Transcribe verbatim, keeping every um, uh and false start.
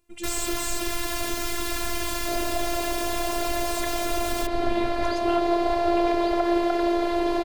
I'm just so sick.